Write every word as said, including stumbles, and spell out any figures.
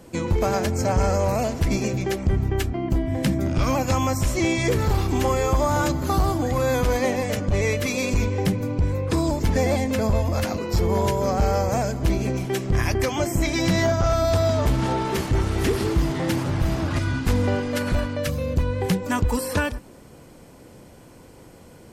Upata wapi kama sio moyo wako wewe baby, upendo autoa wapi kama sio nakusa